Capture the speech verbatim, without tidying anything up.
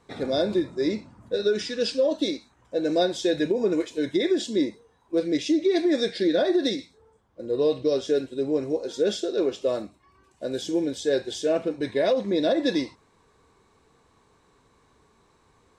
commanded thee that thou shouldest not eat. And the man said, the woman which thou gavest me with me, she gave me of the tree, and I did eat. And the Lord God said unto the woman, what is this that thou hast done? And this woman said, the serpent beguiled me, and I did eat.